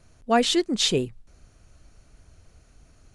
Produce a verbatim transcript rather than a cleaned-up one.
Why shouldn't she?